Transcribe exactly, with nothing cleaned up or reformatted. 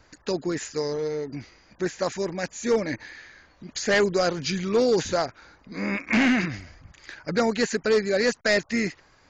Tutto questo, questa formazione pseudo argillosa, abbiamo chiesto il parere di vari esperti.